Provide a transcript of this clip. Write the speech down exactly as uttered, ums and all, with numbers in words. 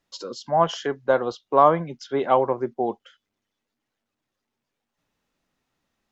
A small ship that was plowing its way out of the port.